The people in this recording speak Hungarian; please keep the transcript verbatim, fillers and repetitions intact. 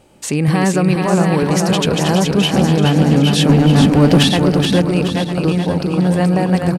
Színház, ami valahol biztos csodálatos, vagy nyilván nagyon lassan boldogságot adni adott pontokon az embernek, de